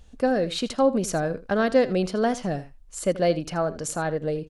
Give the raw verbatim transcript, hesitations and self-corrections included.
Go, she told me so, and I don't mean to let her," said Lady Talent decidedly.